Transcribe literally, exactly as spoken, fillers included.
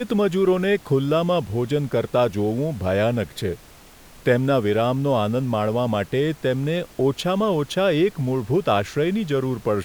મજૂરોને ખુલ્લામાં ભોજન કરતા જોવું ભયાનક છે. તેમના વિરામનો આનંદ માણવા માટે તેમને ઓછામાં ઓછા એક મૂળભૂત આશ્રયની જરૂર પડશે.